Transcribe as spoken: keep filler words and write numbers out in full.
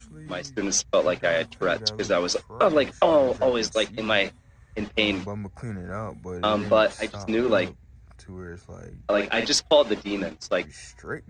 my students felt like I had Tourette's because I was uh, like, oh, always like in my in pain. I'm gonna clean it out, but um, but I just knew like, to where it's like, like I just called the demons, like,